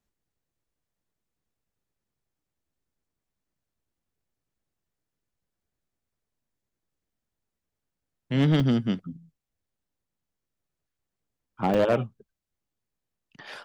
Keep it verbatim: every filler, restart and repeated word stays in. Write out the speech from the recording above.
हम्म हम्म हम्म हम्म, हम्म। हाँ यार।